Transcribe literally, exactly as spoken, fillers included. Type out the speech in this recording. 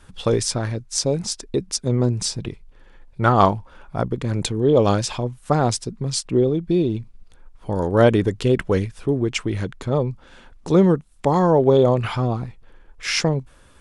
a place I had sensed its immensity. Now I began to realize how vast it must really be, for already the gateway through which we had come glimmered far away on high, shrunk